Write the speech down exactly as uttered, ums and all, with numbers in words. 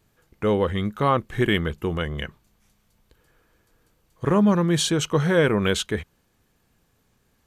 Douahinkaan pirimetumenge. Romano missiosko heeruneske